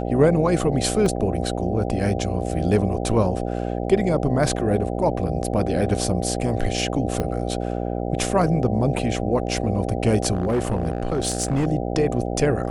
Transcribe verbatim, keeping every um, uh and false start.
He ran away from his first boarding school at the age of eleven or twelve, getting up a masquerade of goblins by the aid of some scampish schoolfellows, which frightened the monkish watchmen of the gates away from their posts nearly dead with terror.